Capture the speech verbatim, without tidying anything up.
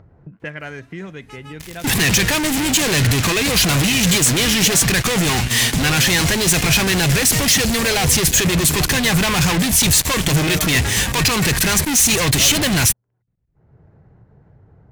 Czekamy w niedzielę, gdy kolejorz na wjeździe zmierzy się z Krakowią. Na naszej antenie zapraszamy na bezpośrednią relację z przebiegu spotkania w ramach audycji w sportowym rytmie. Początek transmisji od siedemnastej.